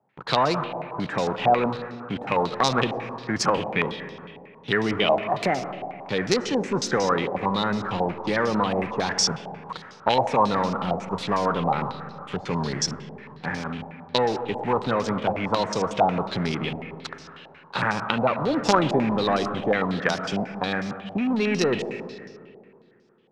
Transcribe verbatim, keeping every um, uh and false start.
Kai, who told Helen, who told Ahmed, who told me. Here we go. Okay. Okay, this is the story of a man called Jeremiah Jackson, also known as the Florida Man for some reason. Um, oh, it's worth noting that he's also a stand-up comedian. Uh, and at one point in the life of Jeremy Jackson, um, he needed